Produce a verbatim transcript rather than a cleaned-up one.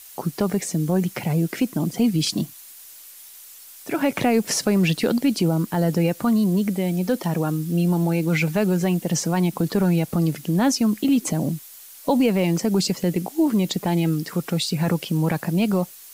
kultowych symboli kraju kwitnącej wiśni. Trochę krajów w swoim życiu odwiedziłam, ale do Japonii nigdy nie dotarłam, mimo mojego żywego zainteresowania kulturą Japonii w gimnazjum i liceum. Objawiającego się wtedy głównie czytaniem twórczości Haruki Murakamiego